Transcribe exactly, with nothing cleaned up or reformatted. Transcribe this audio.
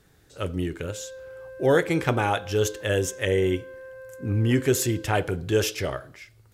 of mucus, or it can come out just as a mucousy type of discharge.